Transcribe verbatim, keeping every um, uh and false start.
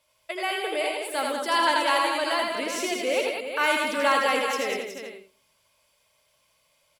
Switzerland में समूचा हरियाली वाला दृश्य देख आँखि जुड़ा जाइत छै।